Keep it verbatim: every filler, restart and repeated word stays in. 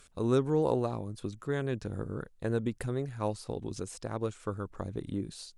A liberal allowance was granted to her, and a becoming household was established for her private use.